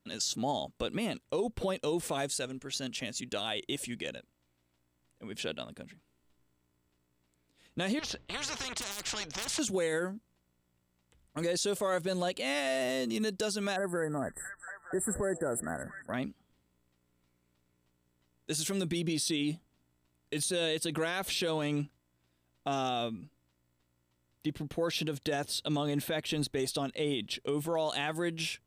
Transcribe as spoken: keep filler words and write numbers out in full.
It's small, but man, zero point zero five seven percent chance you die if you get it. And we've shut down the country. Now, here's here's the thing to actually, this is where, okay, so far I've been like, eh, you know, it doesn't matter very much. This is where it does matter, right? This is from the B B C. It's a, it's a graph showing um, the proportion of deaths among infections based on age. Overall average